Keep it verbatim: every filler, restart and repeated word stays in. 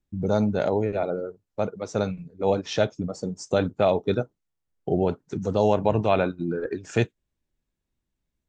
براند قوي على فرق مثلا اللي هو الشكل مثلا الستايل بتاعه كده. وبدور برضه على ال- الفيت.